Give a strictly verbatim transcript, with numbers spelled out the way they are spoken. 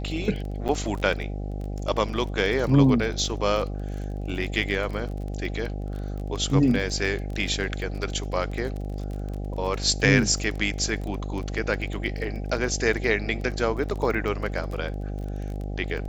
कि वो फूटा नहीं। अब हम लोग गए, हम लोगों ने सुबह लेके गया मैं, ठीक है, उसको अपने ऐसे टी शर्ट के अंदर छुपा के और स्टेयर्स के बीच से कूद कूद के, ताकि क्योंकि एंड, अगर स्टेयर के एंडिंग तक जाओगे तो कॉरिडोर में कैमरा है, ठीक है,